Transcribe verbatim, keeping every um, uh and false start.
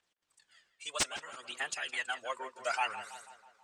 He was a member of the anti-Vietnam War group The Hiron.